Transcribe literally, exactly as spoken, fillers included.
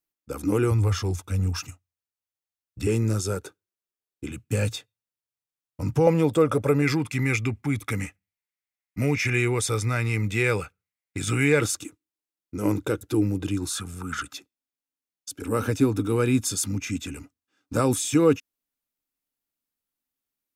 Давно ли он вошел в конюшню? День назад? Или пять? Он помнил только промежутки между пытками. Мучили его сознанием дела, изуверски, но он как-то умудрился выжить. Сперва хотел договориться с мучителем. Дал все,